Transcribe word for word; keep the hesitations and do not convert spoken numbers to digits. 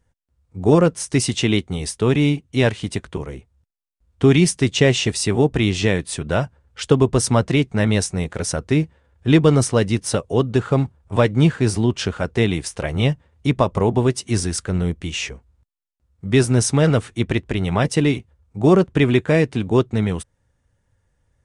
Город с тысячелетней историей и архитектурой. Туристы чаще всего приезжают сюда, чтобы посмотреть на местные красоты, либо насладиться отдыхом в одних из лучших отелей в стране и попробовать изысканную пищу. Бизнесменов и предпринимателей город привлекает льготными условиями.